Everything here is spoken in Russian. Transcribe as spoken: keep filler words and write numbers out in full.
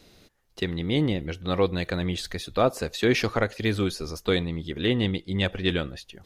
Тем не менее, международная экономическая ситуация все еще характеризуется застойными явлениями и неопределенностью.